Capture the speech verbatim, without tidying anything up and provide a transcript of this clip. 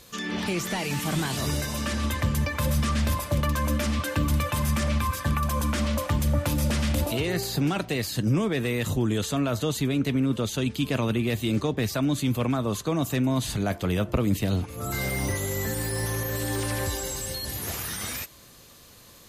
Estar informado. Es martes nueve de julio, son las dos y veinte minutos. Soy Quique Rodríguez y en COPE estamos informados. Conocemos la actualidad provincial.